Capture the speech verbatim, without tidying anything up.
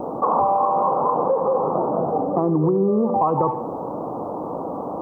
And we are the